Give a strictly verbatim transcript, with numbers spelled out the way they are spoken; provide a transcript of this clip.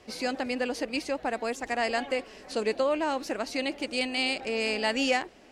También de los servicios para poder sacar adelante sobre todo las observaciones que tiene eh, la D I A.